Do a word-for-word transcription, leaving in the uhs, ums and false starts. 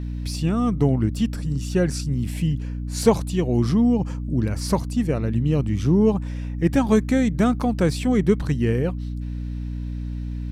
Psien, dont le titre initial signifie « sortir au jour » ou « la sortie vers la lumière du jour », est un recueil d'incantations et de prières